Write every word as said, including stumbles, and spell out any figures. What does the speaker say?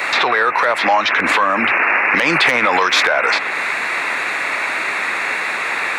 Aircraft launch confirmed. Maintain alert status.